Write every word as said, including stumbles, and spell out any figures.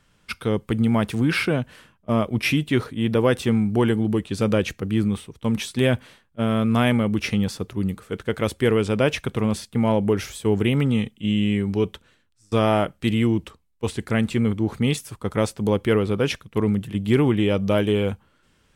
поднимать выше, учить их и давать им более глубокие задачи по бизнесу, в том числе найм и обучение сотрудников. Это как раз первая задача, которая у нас отнимала больше всего времени, и вот за период после карантинных двух месяцев как раз это была первая задача, которую мы делегировали и отдали